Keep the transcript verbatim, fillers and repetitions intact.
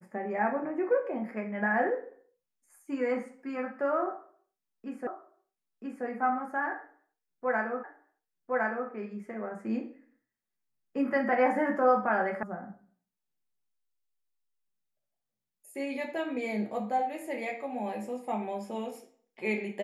estaría, bueno, yo creo que en general, si despierto y soy, y soy famosa por algo, por algo que hice o así, intentaría hacer todo para dejarla. Sí, yo también. O tal vez sería como esos famosos que literalmente